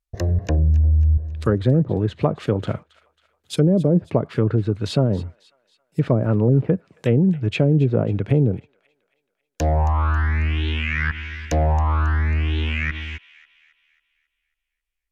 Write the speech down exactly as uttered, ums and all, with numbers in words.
For example, this pluck filter. So now both pluck filters are the same. If I unlink it, then the changes are independent.